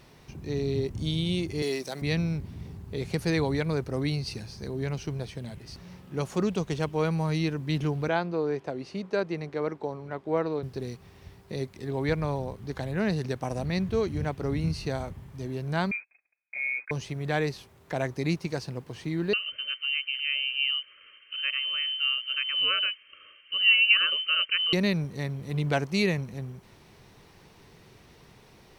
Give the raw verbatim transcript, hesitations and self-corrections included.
eh, y eh, también eh, jefe de gobierno de provincias, de gobiernos subnacionales. Los frutos que ya podemos ir vislumbrando de esta visita tienen que ver con un acuerdo entre eh, el gobierno de Canelones, el departamento, y una provincia de Vietnam con similares características en lo posible. Tienen en, en invertir en, en